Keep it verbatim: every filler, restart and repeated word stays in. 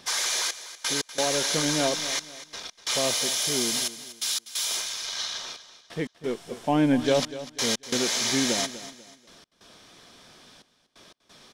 Water coming up, plastic tube. Take the, the fine adjustment to get it to do that.